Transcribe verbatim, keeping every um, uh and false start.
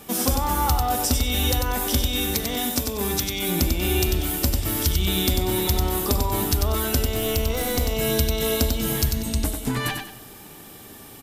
Forte aqui dentro de mim que eu não controlei.